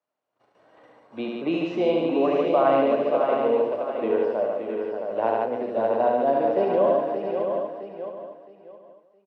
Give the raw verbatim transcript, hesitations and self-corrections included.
Be pleasing, glorifying, and acceptable to your sight. Lahat ng ito, lahat namin sa inyo.